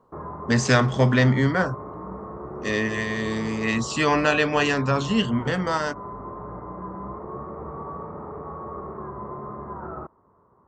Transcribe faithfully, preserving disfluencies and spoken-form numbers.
Mais c'est un problème humain. Et si on a les moyens d'agir, même un